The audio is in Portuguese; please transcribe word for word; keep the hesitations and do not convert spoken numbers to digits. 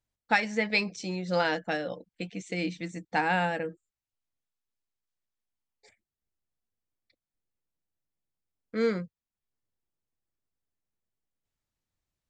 Quais os eventinhos lá? Qual- o que que vocês visitaram? Hum,